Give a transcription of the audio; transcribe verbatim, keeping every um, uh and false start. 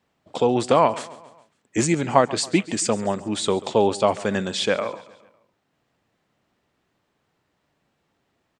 closed off. It's even hard to speak to someone who's so closed off and in a shell.